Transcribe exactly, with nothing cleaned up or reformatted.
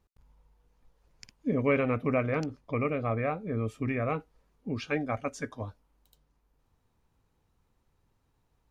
Egoera naturalean koloregabea edo zuria da, usain garratzekoa.